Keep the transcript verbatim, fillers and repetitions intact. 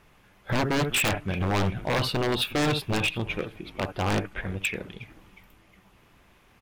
Herbert Chapman won Arsenal's first national trophies but died prematurely.